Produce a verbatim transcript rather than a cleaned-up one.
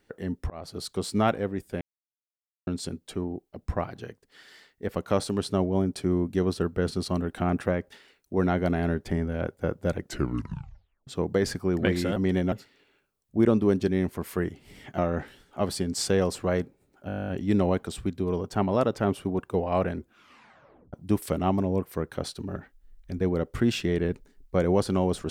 in process, because not everything turns into a project. If a customer's not willing to give us their business under contract, we're not going to entertain that that that activity. So basically, we I mean, in, we don't do engineering for free. Our obviously in sales, right? Uh, you know it because we do it all the time. A lot of times we would go out and do phenomenal work for a customer, and they would appreciate it, but it wasn't always